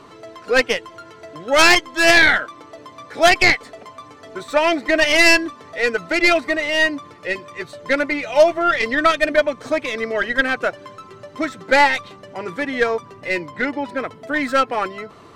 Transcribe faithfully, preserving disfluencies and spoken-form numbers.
Click it. Right there. Click it. The song's gonna end and the video's gonna end and it's gonna be over and you're not gonna be able to click it anymore. You're gonna have to push back on the video and Google's gonna freeze up on you.